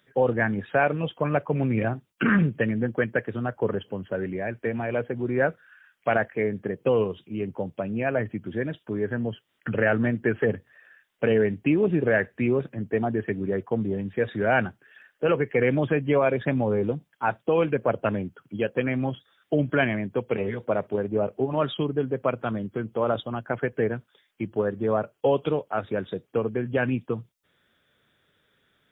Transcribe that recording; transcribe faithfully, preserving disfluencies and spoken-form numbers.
organizarnos con la comunidad, teniendo en cuenta que es una corresponsabilidad el tema de la seguridad, para que entre todos y en compañía de las instituciones pudiésemos realmente ser preventivos y reactivos en temas de seguridad y convivencia ciudadana. Entonces lo que queremos es llevar ese modelo a todo el departamento y ya tenemos un planeamiento previo para poder llevar uno al sur del departamento en toda la zona cafetera y poder llevar otro hacia el sector del Llanito